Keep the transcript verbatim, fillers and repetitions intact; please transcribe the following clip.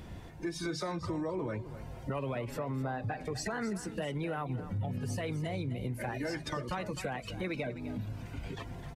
This is a song called Roll Away. Roll Away from uh, Backdoor Slams, their new album of the same name, in fact. The title track. Here we go.